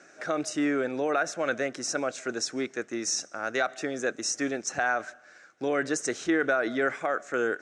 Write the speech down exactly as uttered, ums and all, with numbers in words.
come to you. And Lord, I just want to thank you so much for this week, that these, uh, the opportunities that these students have, Lord, just to hear about your heart for